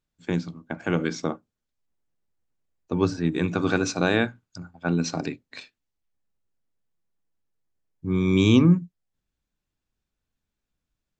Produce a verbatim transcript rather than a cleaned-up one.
فيصل كان حلو أوي الصراحة. طب بص يا سيدي، أنت بتغلس عليا أنا هغلس عليك. مين